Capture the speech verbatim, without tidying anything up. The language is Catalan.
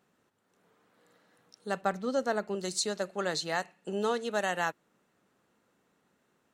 La perduda de la condició de col·legiat no alliberarà